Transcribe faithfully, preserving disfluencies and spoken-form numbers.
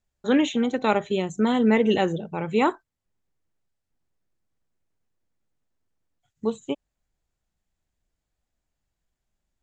اظنش ان انت تعرفيها، اسمها المارد الازرق، تعرفيها؟ بصي.